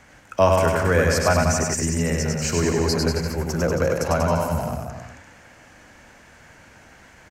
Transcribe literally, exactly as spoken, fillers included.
After a career spanning sixteen years, I'm sure you're also looking forward to a little bit of time off now.